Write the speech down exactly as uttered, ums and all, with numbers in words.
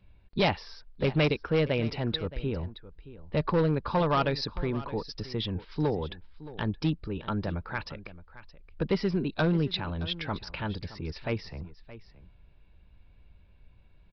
Yes, they've made it clear they intend to appeal. They're calling the Colorado Supreme Court's decision flawed and deeply undemocratic. But this isn't the only challenge Trump's candidacy is facing.